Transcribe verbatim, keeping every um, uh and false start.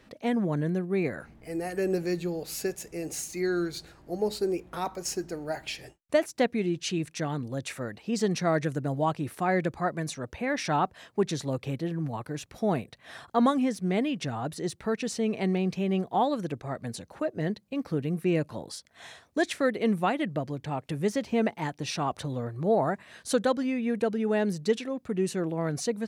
and one in the rear. And that individual sits and steers almost in the opposite direction. That's Deputy Chief John Litchford. He's in charge of the Milwaukee Fire Department's repair shop, which is located in Walker's Point. Among his many jobs is purchasing and maintaining all of the department's equipment, including vehicles. Litchford invited BublerTalk to visit him at the shop to learn more, so W U W M's digital producer Lauren Sigvith